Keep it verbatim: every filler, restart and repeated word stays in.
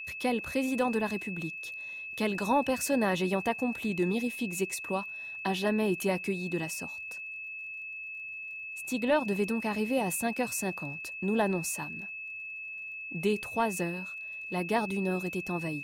quel président de la République, quel grand personnage ayant accompli de mirifiques exploits a jamais été accueilli de la sorte. Stigler devait donc arriver à cinq heures cinquante, nous l'annonçâmes. Dès trois heures, la gare du Nord était envahie.